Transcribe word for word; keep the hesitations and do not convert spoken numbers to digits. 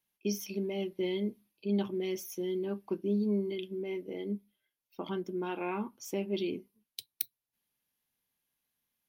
Iselmaden, ineɣmasen akked yinelmaden ffɣen-d merra s abrid.